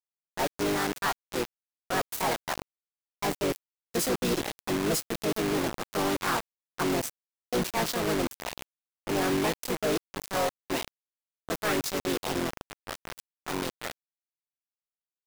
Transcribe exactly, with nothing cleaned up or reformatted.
by being on top of you or upset at them, as is disobedient and misbehaving women are going out on this International Women's Day, and they are meant to wait until May, referring to the annual on May first.